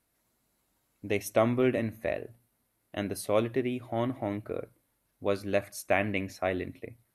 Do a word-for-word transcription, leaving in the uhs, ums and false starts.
They stumbled and fell, and the solitary horn-honker was left standing silently.